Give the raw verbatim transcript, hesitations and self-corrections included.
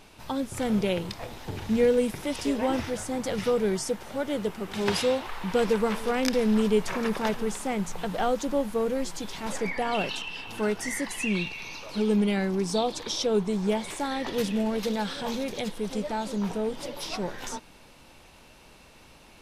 On Sunday, nearly fifty-one percent of voters supported the proposal, but the referendum needed twenty-five percent of eligible voters to cast a ballot for it to succeed. Preliminary results showed the yes side was more than one hundred fifty thousand votes short.